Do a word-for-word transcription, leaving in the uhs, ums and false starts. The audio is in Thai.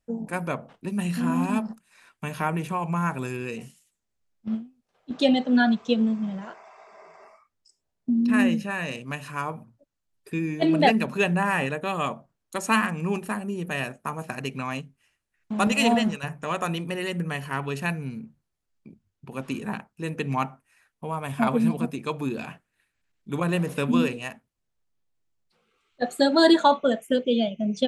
ก็แบบเล่นไมน์คอืราฟมไมน์คราฟนี่ชอบมากเลยอืมอีกเกมในตำนานอีกเกมหนึ่งเลยละอืใช่มใช่ไมน์คราฟคือเป็นแบบมันเล่นกับเพื่อนได้แล้วก็ก็สร้างนู่นสร้างนี่ไปอะตามภาษาเด็กน้อยอ๋ตอนนี้ก็ยังเล่นอยู่อนะแต่ว่าตอนนี้ไม่ได้เล่นเป็นไมน์คราฟเวอร์ชันปกติละเล่นเป็นมอดเพราะว่าไมน์คราฟเวอร์ชันปกเอาเป็นมอดติก็เบื่อหรือว่าเล่นเป็นเซิร์ฟอืมเวอร์อย่างเงี้ยแบบเซิร์ฟเวอร์ที่เขาเปิดเซิร์ฟใหญ่ๆกันใช่